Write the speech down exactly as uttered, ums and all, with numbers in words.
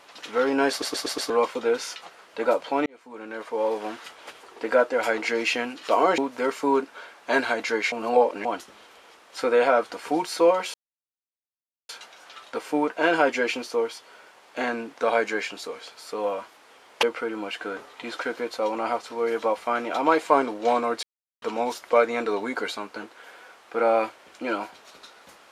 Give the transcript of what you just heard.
Very nice off of this. They got plenty of food in there for all of them. They got their hydration. The orange food, their food and hydration all in one. So they have the food source, the food and hydration source, and the hydration source. So uh, they're pretty much good. These crickets I will not have to worry about finding. I might find one or two the most by the end of the week or something. But uh, you know,